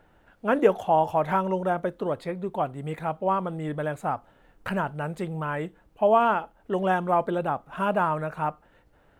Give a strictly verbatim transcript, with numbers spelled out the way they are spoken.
งั้นเดี๋ยวขอขอทางโรงแรมไปตรวจเช็คดูก่อนดีไหมครับว่ามันมีแมลงสาบขนาดนั้นจริงไหมเพราะว่าโรงแรมเราเป็นระดับห้าดาวนะครับ